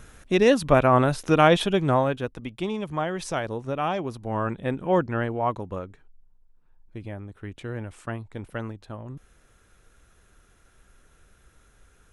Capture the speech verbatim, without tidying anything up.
It is but honest that I should acknowledge at the beginning of my recital that I was born an ordinary wogglebug, began the creature in a frank and friendly tone.